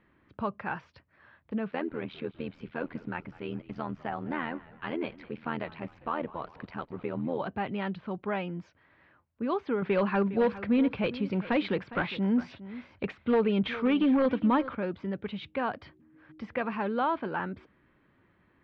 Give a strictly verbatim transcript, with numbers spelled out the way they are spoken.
podcast. The November issue of B B C Focus magazine is on sale now, and in it we find out how spider bots could help reveal more about Neanderthal brains. We also reveal how wolves communicate using facial expressions, explore the intriguing world of microbes in the British gut, discover how lava lamps